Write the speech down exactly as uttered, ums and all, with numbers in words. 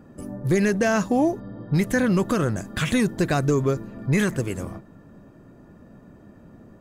වෙනදා හෝ නිතර නොකරන කටයුත්තක අද ඔබ නිරත වෙනවා.